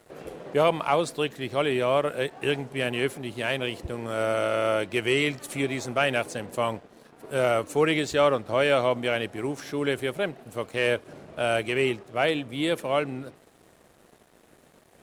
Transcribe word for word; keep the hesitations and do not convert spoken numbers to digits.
Wir haben ausdrücklich alle Jahre irgendwie eine öffentliche Einrichtung äh, gewählt für diesen Weihnachtsempfang. Äh, voriges Jahr und heuer haben wir eine Berufsschule für Fremdenverkehr äh, gewählt, weil wir vor allem